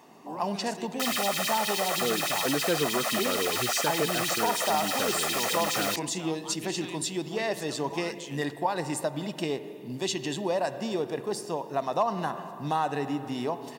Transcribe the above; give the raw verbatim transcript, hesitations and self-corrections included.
A un certo punto ho abitato dalla visibilità. And this guy's a rookie, by the way. His second after a questo sorse il consiglio, si fece il consiglio di Efeso, che, nel quale si stabilì che invece Gesù era Dio e per questo la Madonna, madre di Dio.